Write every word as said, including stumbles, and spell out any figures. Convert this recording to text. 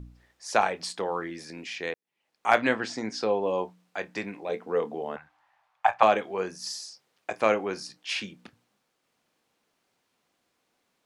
side stories and shit. I've never seen Solo. I didn't like Rogue One. I thought it was I thought it was cheap.